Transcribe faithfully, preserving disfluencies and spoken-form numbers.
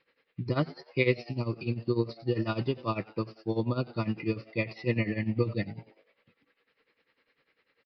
Thus, Hesse now includes the larger part of the former county of Katzenelnbogen.